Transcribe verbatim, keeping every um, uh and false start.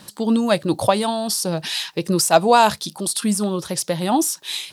pour nous, avec nos croyances, avec nos savoirs qui construisons notre expérience.